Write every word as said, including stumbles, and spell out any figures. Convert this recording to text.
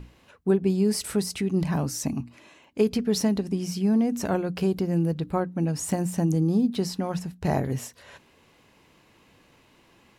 will be used for student housing. eighty percent of these units are located in the department of Seine-Saint-Denis, just north of Paris.